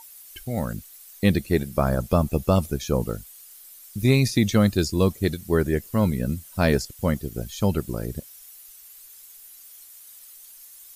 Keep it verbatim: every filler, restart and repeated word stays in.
torn, indicated by a bump above the shoulder. The A C joint is located where the acromion, highest point of the shoulder blade,